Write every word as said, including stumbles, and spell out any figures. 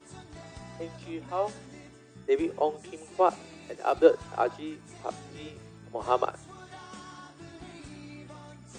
兴趣好 David Ong Kim Hua and Abdul Aziz Muhammad.